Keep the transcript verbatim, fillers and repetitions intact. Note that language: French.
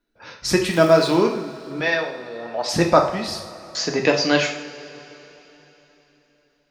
C'est une Amazone, mais on n'en sait pas plus. C'est des personnages